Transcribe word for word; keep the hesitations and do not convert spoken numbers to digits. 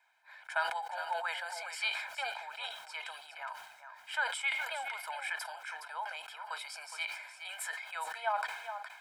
传播公共卫生信息，并鼓励接种疫苗。社区并不总是从主流媒体获取信息，因此有必要